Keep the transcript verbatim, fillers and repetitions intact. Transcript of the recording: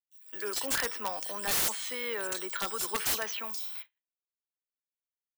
le, concrètement, on a lancé euh, les travaux de refondation